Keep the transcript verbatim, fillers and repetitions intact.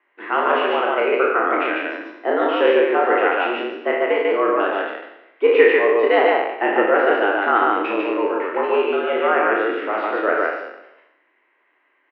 how much you want to pay for car insurance, and they'll show you coverage options that fit your budget. Get your quote today at Progressive dot com and join over twenty-eight million drivers who trust Progressive.